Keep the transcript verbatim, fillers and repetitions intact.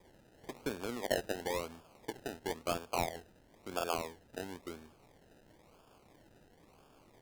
สิ่งที่ออกประเมินทุกสิ่งเปลี่ยนแปลงต่อคือเราไม่มีจริง